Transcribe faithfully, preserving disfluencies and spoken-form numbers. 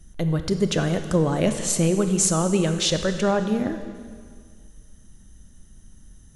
And what did the giant Goliath say when he saw the young shepherd draw near?